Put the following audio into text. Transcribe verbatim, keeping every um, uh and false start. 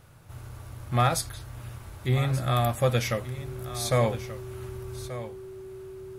masks in uh, Photoshop. So